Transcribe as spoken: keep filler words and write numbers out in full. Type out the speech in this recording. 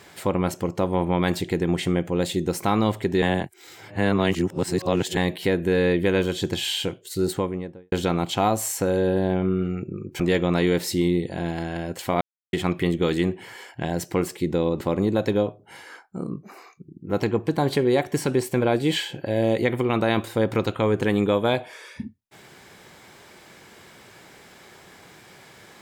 formę sportową w momencie, kiedy musimy polecieć do Stanów, kiedy no, kiedy wiele rzeczy też w cudzysłowie nie dojeżdża na czas. Jego na U F C trwała pięćdziesiąt pięć godzin z Polski do Kalifornii, dlatego dlatego pytam Ciebie, jak Ty sobie z tym radzisz? Jak wyglądają Twoje protokoły treningowe?